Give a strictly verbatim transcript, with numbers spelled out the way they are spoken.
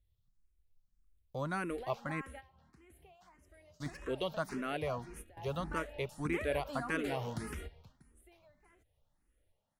ਉਹਨਾਂ ਨੂੰ ਆਪਣੇ ਵਿੱਚ ਉਦੋਂ ਤੱਕ ਨਾ ਲਿਆਓ ਜਦੋਂ ਤੱਕ ਇਹ ਪੂਰੀ ਤਰ੍ਹਾਂ ਅਟਲ ਨਾ ਹੋਵੇ।